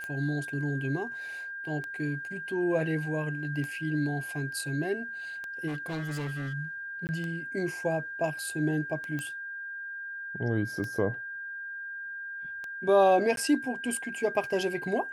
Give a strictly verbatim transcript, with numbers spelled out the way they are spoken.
performance le lendemain. Donc, euh, plutôt aller voir le- des films en fin de semaine. Et comme vous avez dit, une fois par semaine, pas plus. Oui, c'est ça. Bah, merci pour tout ce que tu as partagé avec moi.